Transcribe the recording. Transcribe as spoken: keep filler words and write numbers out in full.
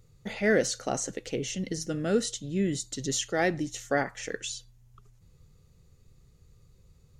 The Harris classification is the most used to describe these fractures.